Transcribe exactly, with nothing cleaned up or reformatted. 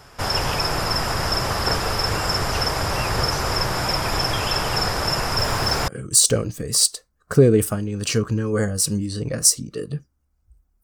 I was stone-faced, clearly finding the joke nowhere as amusing as he did.